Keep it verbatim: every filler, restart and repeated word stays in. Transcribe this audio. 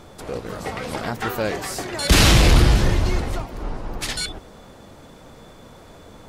Builder. After Effects.